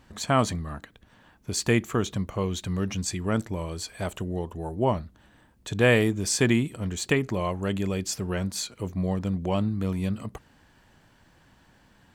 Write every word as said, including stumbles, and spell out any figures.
housing market. The state first imposed emergency rent laws after World War One. Today, the city, under state law, regulates the rents of more than one million apartments.